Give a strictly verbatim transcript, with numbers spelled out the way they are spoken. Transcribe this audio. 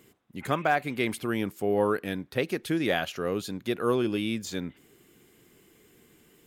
You come back in games three and four and take it to the Astros and get early leads and